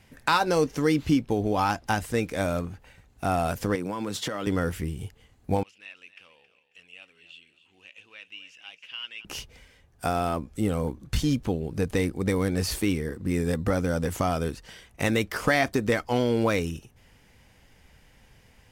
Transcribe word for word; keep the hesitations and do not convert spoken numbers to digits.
I know three people who I, I think of. Uh, three. One was Charlie Murphy. One was Natalie Cole, and the other is you, who had, who had these iconic, uh, you know, people that they they were in the sphere, be it their brother or their fathers, and they crafted their own way